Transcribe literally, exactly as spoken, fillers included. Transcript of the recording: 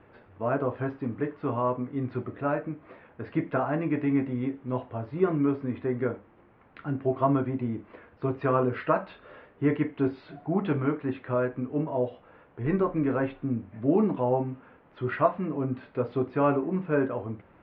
weiter fest im Blick zu haben, ihn zu begleiten. Es gibt da einige Dinge, die noch passieren müssen. Ich denke an Programme wie die Soziale Stadt. Hier gibt es gute Möglichkeiten, um auch behindertengerechten Wohnraum zu schaffen und das soziale Umfeld auch im